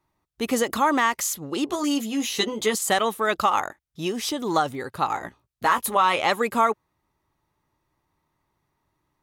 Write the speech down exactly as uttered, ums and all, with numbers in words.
Because at CarMax, we believe you shouldn't just settle for a car. You should love your car. That's why every car...